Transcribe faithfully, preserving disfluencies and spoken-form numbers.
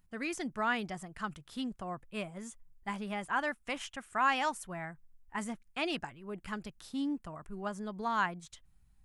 The reason Brian doesn't come to Kingthorpe is that he has other fish to fry elsewhere, as if anybody would come to Kingthorpe who wasn't obliged.